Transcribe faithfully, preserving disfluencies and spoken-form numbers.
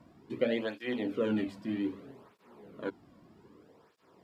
You can even do it in Flownex Studio.